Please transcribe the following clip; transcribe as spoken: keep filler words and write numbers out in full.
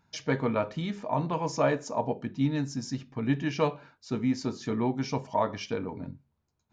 spekulativ, andererseits aber bedienen sie sich politischer sowie soziologischer Fragestellungen.